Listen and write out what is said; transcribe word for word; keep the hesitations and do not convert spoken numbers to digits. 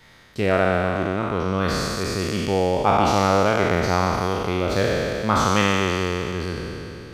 que ahora pues, no es ese tipo apisonadora que pensábamos que iba a ser más o menos